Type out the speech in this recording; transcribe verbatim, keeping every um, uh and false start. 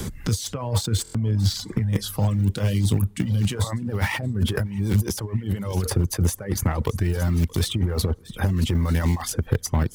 the star system is in its final days, or you know, just I mean, they were hemorrhaging. I mean, so we're moving over to the, to the States now, but the um, the studios are hemorrhaging money on massive hits like